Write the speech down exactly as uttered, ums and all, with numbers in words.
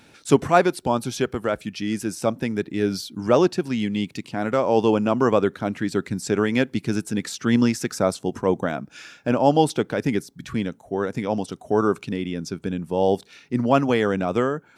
So private sponsorship of refugees is something that is relatively unique to Canada, although a number of other countries are considering it because it's an extremely successful program. And almost, a, I think it's between a quarter, I think almost a quarter of Canadians have been involved in one way or another